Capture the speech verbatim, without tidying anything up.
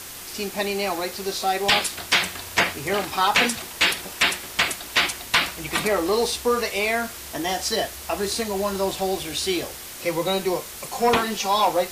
sixteen penny nail right to the sidewalk. You hear them popping, and you can hear a little spurt of air, and that's it. Every single one of those holes are sealed. Okay, we're going to do a, a quarter inch awl right